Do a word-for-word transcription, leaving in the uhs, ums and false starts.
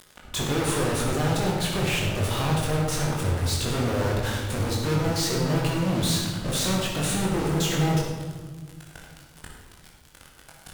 to go forth without an expression of heartfelt thankfulness to the Lord for his goodness in making use of such a feeble instrument